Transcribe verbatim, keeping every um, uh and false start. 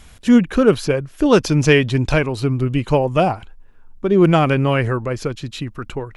Jude could have said Phillinson's age entitles him to be called that, but he would not annoy her by such a cheap retort.